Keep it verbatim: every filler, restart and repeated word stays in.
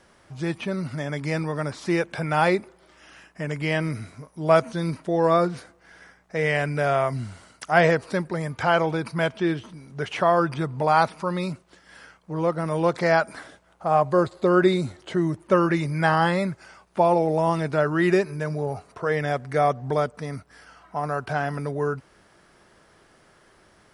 And again, we're going to see it tonight. And again, lesson for us. And um, I have simply entitled this message, The Charge of Blasphemy. We're going to look at uh, verse thirty to thirty-nine. Follow along as I read it, and then we'll pray and have God's blessing on our time in the Word.